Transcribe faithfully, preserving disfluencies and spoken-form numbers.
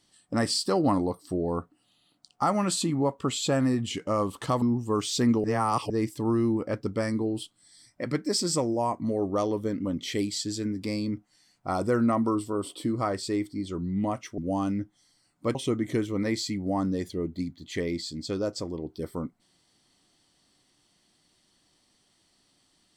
And I still want to look for, I want to see what percentage of cover versus single they threw at the Bengals. But this is a lot more relevant when Chase is in the game. Uh, their numbers versus two high safeties are much one. But also because when they see one, they throw deep to Chase. And so that's a little different.